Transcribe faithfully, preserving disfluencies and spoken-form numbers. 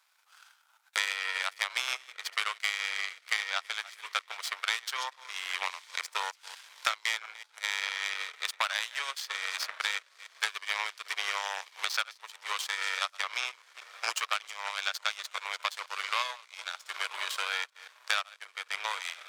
eh, hacia mí. Espero que, que hacerles disfrutar como siempre he hecho, y bueno, esto también eh, es para ellos. Eh, siempre desde el primer momento he tenido mensajes positivos eh, hacia mí, mucho cariño en las calles cuando me paseo por Bilbao, y nada, estoy muy orgulloso de, de la relación que tengo y